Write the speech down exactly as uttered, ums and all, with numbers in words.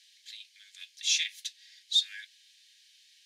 move up the shift. So